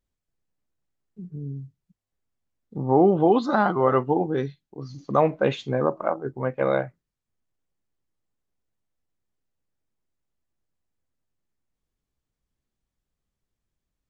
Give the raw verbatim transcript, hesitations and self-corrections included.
Hum. Vou, vou usar agora, vou ver. Vou dar um teste nela para ver como é que ela é.